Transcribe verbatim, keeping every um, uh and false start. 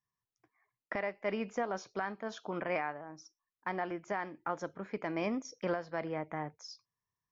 Caracteritza les plantes conreades, analitzant els aprofitaments i les varietats.